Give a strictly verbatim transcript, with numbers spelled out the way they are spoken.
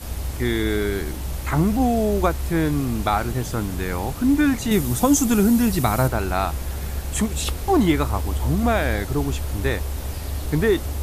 그 당부 같은 말을 했었는데요. 흔들지 선수들을 흔들지 말아달라. 십 분 이해가 가고 정말 그러고 싶은데 근데